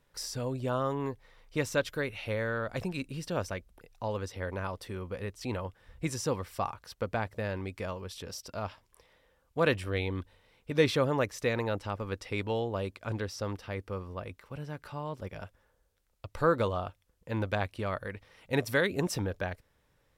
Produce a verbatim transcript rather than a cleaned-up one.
so young. He has such great hair. I think he, he still has like all of his hair now too, but it's, you know, he's a silver fox. But back then, Miguel was just, uh, what a dream. He, they show him like standing on top of a table, like under some type of like, what is that called? Like a, a pergola in the backyard. And it's very intimate back.